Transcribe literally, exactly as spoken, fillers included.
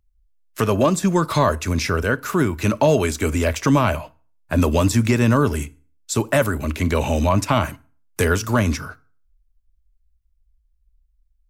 For the ones who work hard to ensure their crew can always go the extra mile, and the ones who get in early so everyone can go home on time, there's Grainger,